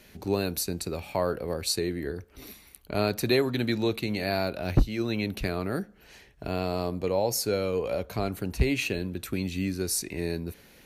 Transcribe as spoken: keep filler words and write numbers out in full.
glimpse into the heart of our Savior. Uh, today we're going to be looking at a healing encounter, um, but also a confrontation between Jesus and the